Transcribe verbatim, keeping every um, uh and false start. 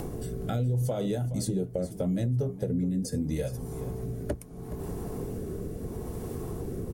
Algo falla y su departamento termina incendiado.